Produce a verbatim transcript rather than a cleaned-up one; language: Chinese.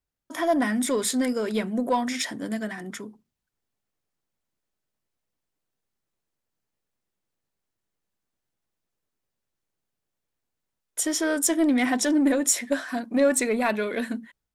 他的男主是那个演《暮光之城》的那个男主。其实这个里面还真的没有几个韩，没有几个亚洲人。